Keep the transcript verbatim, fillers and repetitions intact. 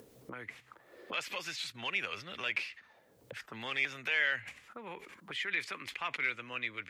Like, well, I suppose it's just money, though, isn't it? Like, if the money isn't there, oh, but surely if something's popular, the money would